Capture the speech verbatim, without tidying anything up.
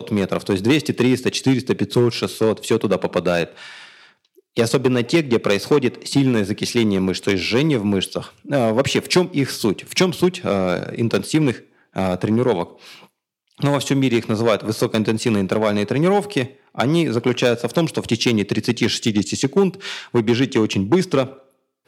метров, то есть двести, триста, четыреста, пятьсот, шестьсот, все туда попадает. И особенно те, где происходит сильное закисление мышц, то есть жжение в мышцах. А, вообще, в чем их суть? В чем суть а, интенсивных а, тренировок? Ну, во всем мире их называют высокоинтенсивные интервальные тренировки. Они заключаются в том, что в течение тридцать-шестьдесят секунд вы бежите очень быстро,